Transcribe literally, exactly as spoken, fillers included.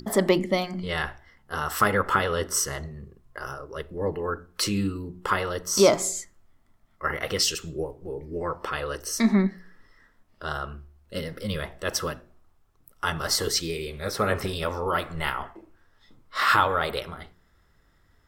That's a big thing. Yeah. Uh, fighter pilots and uh, like World War Two pilots. Yes. Or I guess just war, war, war pilots. Mm-hmm. Um. Anyway, that's what I'm associating. That's what I'm thinking of right now. How right am I?